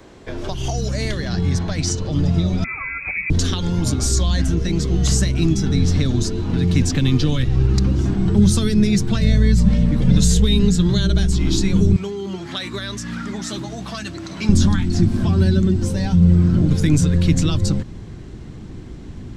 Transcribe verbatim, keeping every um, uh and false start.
The whole area is based on the hill. Tunnels and slides and things all set into these hills that the kids can enjoy. Also in these play areas, you've got the swings and roundabouts, so you see all normal playgrounds. You've also got all kind of interactive fun elements there, all the things that the kids love to